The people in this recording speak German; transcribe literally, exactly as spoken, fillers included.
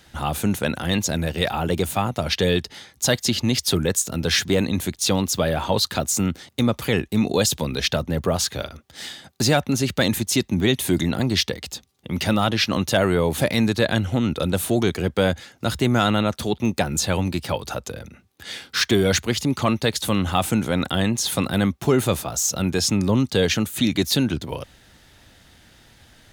H fünf N eins eine reale Gefahr darstellt, zeigt sich nicht zuletzt an der schweren Infektion zweier Hauskatzen im April im U S-Bundesstaat Nebraska. Sie hatten sich bei infizierten Wildvögeln angesteckt. Im kanadischen Ontario verendete ein Hund an der Vogelgrippe, nachdem er an einer toten Gans herumgekaut hatte. Stöhr spricht im Kontext von H fünf N eins von einem Pulverfass, an dessen Lunte schon viel gezündelt wurde.